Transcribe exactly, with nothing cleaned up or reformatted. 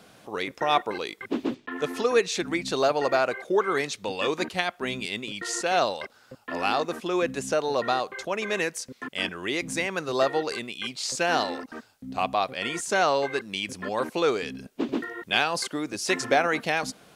Operate properly. The fluid should reach a level about a quarter inch below the cap ring in each cell. Allow the fluid to settle about twenty minutes and re-examine the level in each cell. Top off any cell that needs more fluid. Now screw the six battery caps